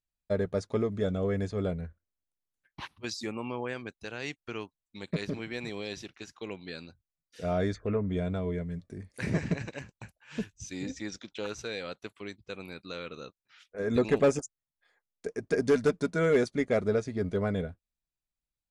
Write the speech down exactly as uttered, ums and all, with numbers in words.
¿La arepa es colombiana o venezolana? Pues yo no me voy a meter ahí, pero me caes muy bien y voy a decir que es colombiana. Ay, es colombiana, obviamente. Sí, sí, he escuchado ese debate por internet, la verdad. Eh, lo que Tengo, pasa es, te, te- yo te- te- te lo voy a explicar de la siguiente manera.